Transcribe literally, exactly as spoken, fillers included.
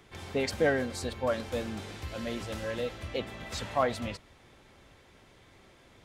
The experience at this point has been amazing, really. It surprised me.